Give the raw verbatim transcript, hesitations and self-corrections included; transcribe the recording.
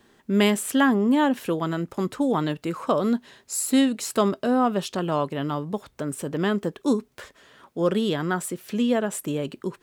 Med slangar från en ponton ute i sjön sugs de översta lagren av bottensedimentet upp och renas i flera steg upp